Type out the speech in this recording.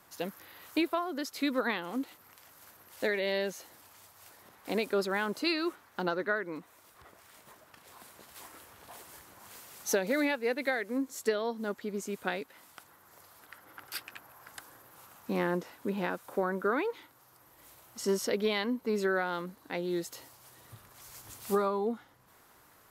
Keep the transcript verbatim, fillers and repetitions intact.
system. You follow this tube around. There it is. And it goes around to another garden. So here we have the other garden, still no P V C pipe. And we have corn growing. This is, again, these are, um, I used row